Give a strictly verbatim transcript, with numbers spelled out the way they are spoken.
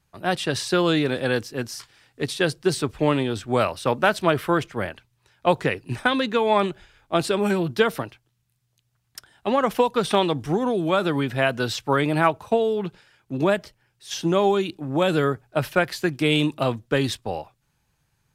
That's just silly, and, and it's it's it's just disappointing as well. So that's my first rant. Okay, now we go on, on something a little different. I want to focus on the brutal weather we've had this spring and how cold, wet, snowy weather affects the game of baseball.